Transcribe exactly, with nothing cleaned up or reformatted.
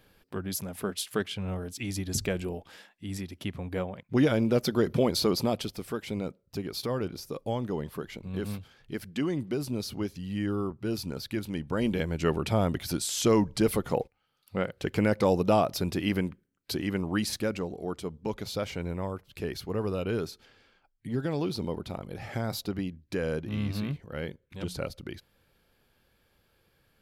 reducing that first friction, or it's easy to schedule, easy to keep them going. Well, yeah, and that's a great point. So it's not just the friction that to get started, it's the ongoing friction. Mm-hmm. If if doing business with your business gives me brain damage over time because it's so difficult right. to connect all the dots and to even to even reschedule or to book a session in our case, whatever that is, you're going to lose them over time. It has to be dead mm-hmm. easy, right? Yep. It just has to be.